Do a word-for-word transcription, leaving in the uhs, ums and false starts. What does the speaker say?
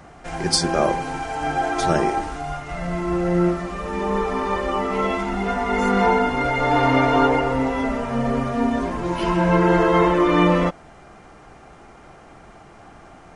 It's about playing.